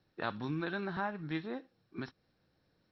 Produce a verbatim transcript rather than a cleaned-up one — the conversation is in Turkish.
Ya bunların her biri